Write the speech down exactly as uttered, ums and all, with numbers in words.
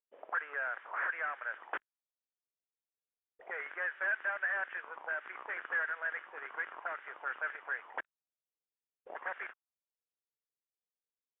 Pretty, uh, pretty ominous. Okay, you guys batten down the hatches and uh, be safe there in Atlantic City. Great to talk to you, sir. seventy-three. Copy.